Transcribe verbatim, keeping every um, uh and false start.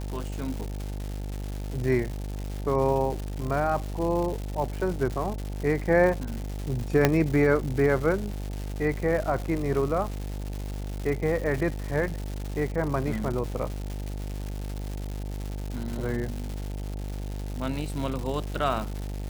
Costume को। जी, तो मैं आपको ऑप्शंस देता हूँ। एक है जेनी बेयरवेल, एक है आकी निरोला, एक है एडिथ हेड, एक है मनीष मल्होत्रा। मनीष मल्होत्रा